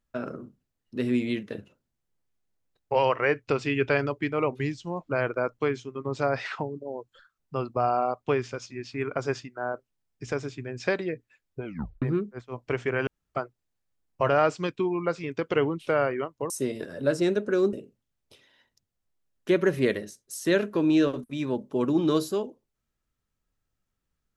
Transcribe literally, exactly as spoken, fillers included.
desvivirte. Correcto, sí, yo también opino lo mismo. La verdad, pues uno no sabe cómo uno nos va, pues así decir, asesinar, ese asesino en serie. Entonces, sí, Ujú. por eso prefiero el pan. Ahora hazme tú la siguiente pregunta, Iván, por Sí, la siguiente pregunta. ¿Qué prefieres? ¿Ser comido vivo por un oso